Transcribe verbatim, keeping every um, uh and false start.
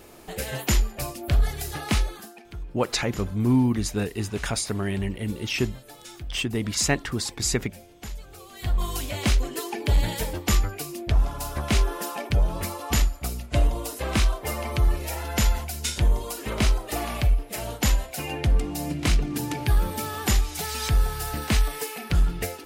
What type of mood is the is the customer in, and, and it should should they be sent to a specific